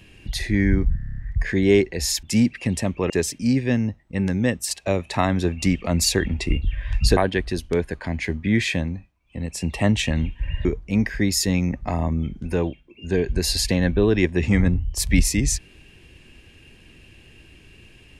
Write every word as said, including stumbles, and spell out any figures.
to create a deep contemplative, even in the midst of times of deep uncertainty. So the project is both a contribution in its intention to increasing um, the, the, the sustainability of the human species,